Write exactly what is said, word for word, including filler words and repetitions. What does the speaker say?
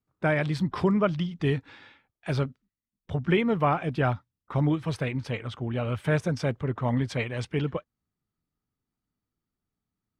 der jeg ligesom kun var lige det. Altså, problemet var, at jeg kom ud fra Statens Teaterskole. Jeg har været fastansat på Det Kongelige Teater. Jeg spillede på